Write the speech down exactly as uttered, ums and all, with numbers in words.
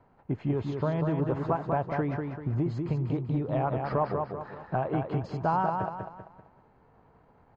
If you're stranded with a flat battery, this can get you out of trouble. Uh, it can start